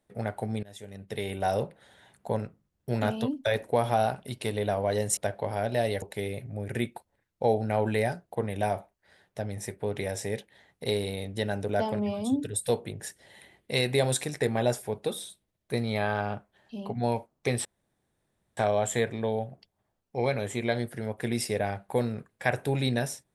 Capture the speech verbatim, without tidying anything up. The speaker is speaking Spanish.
una combinación entre helado con una Ok. torta de cuajada y que el helado vaya encima de la cuajada le daría que muy rico. O una oblea con helado. También se podría hacer eh, llenándola con los También. otros toppings. Eh, digamos que el tema de las fotos tenía Ok. como pensado hacerlo, o bueno, decirle a mi primo que lo hiciera con cartulinas